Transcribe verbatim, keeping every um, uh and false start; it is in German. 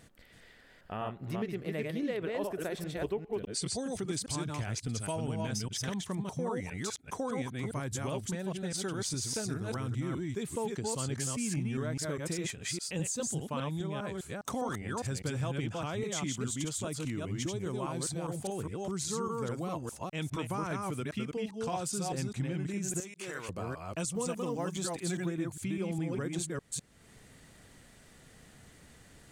Um, die mit dem Energielabel ausgezeichneten Produkte. Support for this podcast and the following message come from Corient. Corient provides wealth management services centered around you. They focus on exceeding your expectations and simplifying your life. Corient has been helping high achievers just like you enjoy their lives more fully, preserve their wealth, and provide for the people, causes, and communities they care about. As one of the largest integrated fee-only registered